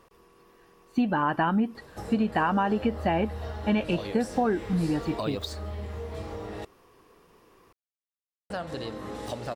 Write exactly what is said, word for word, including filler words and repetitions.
Sie war damit für die damalige Zeit eine echte Volluniversität.